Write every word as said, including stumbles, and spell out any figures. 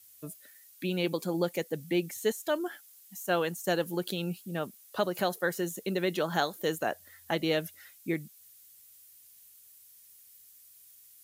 being able to look at the big system. So instead of looking, you know, public health versus individual health is that idea of your